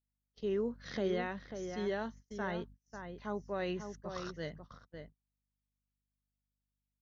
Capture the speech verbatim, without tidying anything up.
Cyw, cheia, suo, saith, cowbois, gochdy.